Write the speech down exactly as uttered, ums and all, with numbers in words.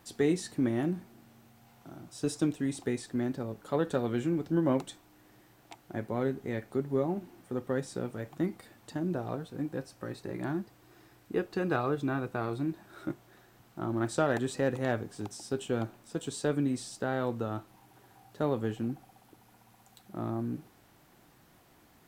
space command, uh, system three space command tele color television with remote. I bought it at Goodwill for the price of, I think, ten dollars. I think that's the price tag on it. Yep, ten dollars, not a thousand. um, when I saw it, I just had to have it because it's such a such a seventies styled uh, television. Um,